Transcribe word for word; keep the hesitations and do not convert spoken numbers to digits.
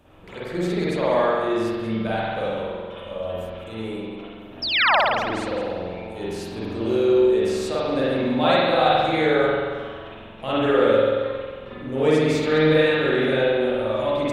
Acoustic guitar is the backbone of any country song. It's the glue. It's something that you might not hear under a noisy string band or even